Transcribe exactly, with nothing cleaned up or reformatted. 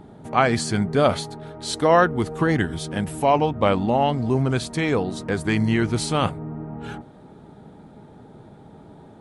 ice and dust, scarred with craters and followed by long luminous tails as they near the sun.